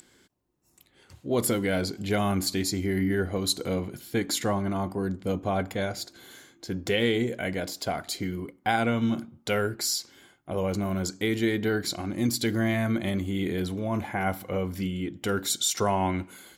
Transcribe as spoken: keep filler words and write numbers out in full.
What's up, guys? John Stacy here, your host of Thick, Strong, and Awkward, the podcast. Today, I got to talk to Adam Dirks, otherwise known as A J Dirks on Instagram, and he is one half of the Dirks Strong